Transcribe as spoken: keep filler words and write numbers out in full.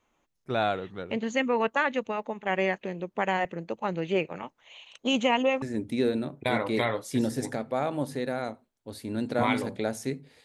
Claro, claro. Entonces en Bogotá yo puedo comprar el atuendo para de pronto cuando llego, ¿no? Y ya luego, Ese sentido, ¿no? De Claro, que claro, sí, si sí, nos sí. escapábamos era, o si no entrábamos a Malo. clase,